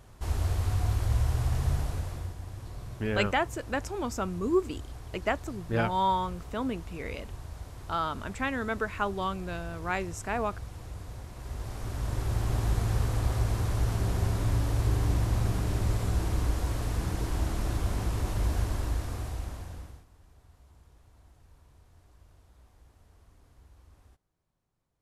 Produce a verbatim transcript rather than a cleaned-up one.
Yeah. Like that's that's almost a movie. Like that's a yeah. long filming period. Um, I'm trying to remember how long the Rise of Skywalker.